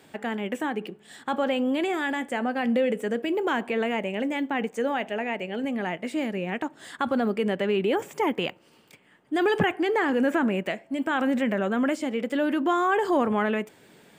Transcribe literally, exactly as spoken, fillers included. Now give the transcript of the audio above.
ാനായിട്ട് സാധിക്കും. അപ്പോൾ അതെങ്ങനെയാണ് അച്ചാമ്മ കണ്ടുപിടിച്ചത്, പിന്നെ ബാക്കിയുള്ള കാര്യങ്ങൾ ഞാൻ പഠിച്ചതുമായിട്ടുള്ള കാര്യങ്ങൾ നിങ്ങളായിട്ട് ഷെയർ ചെയ്യാം കേട്ടോ. അപ്പോൾ നമുക്ക് ഇന്നത്തെ വീഡിയോ സ്റ്റാർട്ട് ചെയ്യാം. നമ്മൾ പ്രഗ്നൻ്റ് ആകുന്ന സമയത്ത് ഞാൻ പറഞ്ഞിട്ടുണ്ടല്ലോ, നമ്മുടെ ശരീരത്തിൽ ഒരുപാട് ഹോർമോണൽ